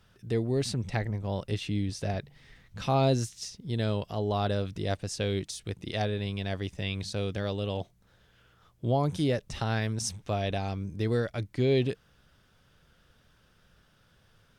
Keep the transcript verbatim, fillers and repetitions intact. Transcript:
There were some technical issues that caused, you know, a lot of the episodes with the editing and everything. So they're a little wonky at times, but um, they were a good